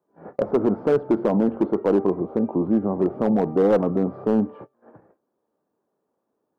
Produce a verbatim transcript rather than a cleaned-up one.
Essa versão especialmente que eu separei para você, inclusive, é uma versão moderna, dançante.